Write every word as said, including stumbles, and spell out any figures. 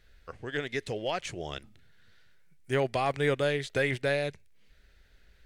We're going to get to watch one. The old Bob Neal days, Dave's dad.